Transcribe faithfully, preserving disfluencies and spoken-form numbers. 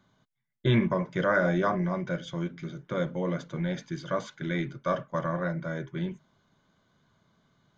Inbanki rajaja Jan Andersoo ütles, et tõepoolest on Eestis raske leida tarkvaraarendajaid või infotehnoloogiatöötajaid.